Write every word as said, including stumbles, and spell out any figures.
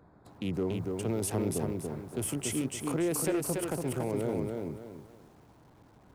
이 동, 저는 삼 동. 솔직히 코리아 셀럽 같은 경우는